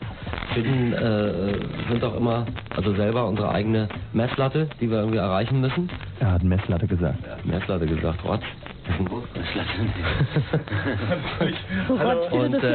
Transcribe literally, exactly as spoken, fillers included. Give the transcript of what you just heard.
Wir äh, sind doch immer, also selber unsere eigene Messlatte, die wir irgendwie erreichen müssen. Er hat Messlatte gesagt. Ja, Messlatte gesagt, Rotz. Das ist ein Messlatte. Und, äh,